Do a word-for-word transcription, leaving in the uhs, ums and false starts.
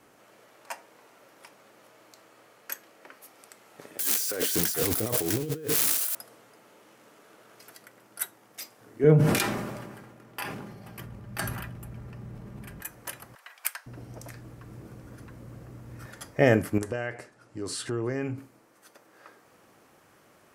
And this section's open up a little bit. There we go. And from the back, you'll screw in